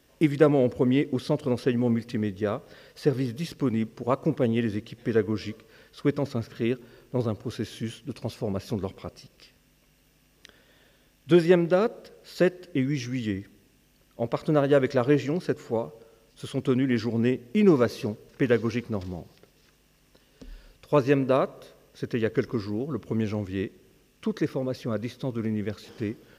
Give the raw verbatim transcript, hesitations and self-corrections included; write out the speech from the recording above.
Évidemment, en premier, au Centre d'enseignement multimédia, service disponible pour accompagner les équipes pédagogiques souhaitant s'inscrire dans un processus de transformation de leur pratique. Deuxième date, sept et huit juillet. En partenariat avec la région, cette fois, se sont tenues les journées Innovation pédagogique normande. Troisième date, c'était il y a quelques jours, le premier janvier, toutes les formations à distance de l'université